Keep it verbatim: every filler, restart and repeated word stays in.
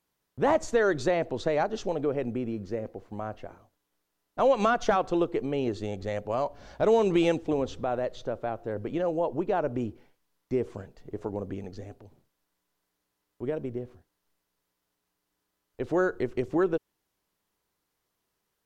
That's their example. Say, I just want to go ahead and be the example for my child. I want my child to look at me as the example. I don't, I don't want to be influenced by that stuff out there. But you know what? We got to be different if we're going to be an example. We got to be different. If we're if, if we're the